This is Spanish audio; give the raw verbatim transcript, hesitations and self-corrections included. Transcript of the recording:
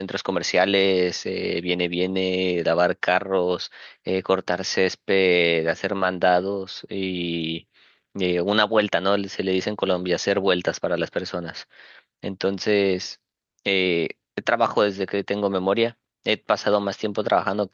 centros comerciales, eh, viene, viene, lavar carros, eh, cortar césped, hacer mandados y eh, una vuelta, ¿no? Se le dice en Colombia, hacer vueltas para las personas. Entonces, eh, trabajo desde que tengo memoria. He pasado más tiempo trabajando